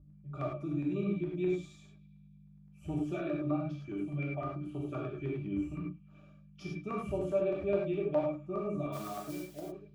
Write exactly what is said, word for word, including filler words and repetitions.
kattı. Dediğim gibi bir sosyal yapıdan çıkıyorsun ve farklı bir sosyal yapıya gidiyorsun. Çıktığın sosyal yapıya gelip baktığın zaman abi o